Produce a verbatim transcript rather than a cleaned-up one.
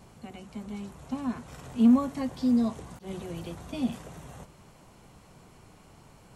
からいただいた芋炊きの材料を入れて